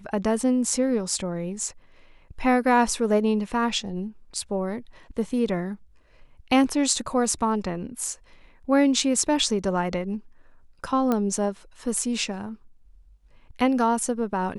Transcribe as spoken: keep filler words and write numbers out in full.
a dozen serial stories, paragraphs relating to fashion, sport, the theater, answers to correspondence, wherein she especially delighted, columns of facetiae, and gossip about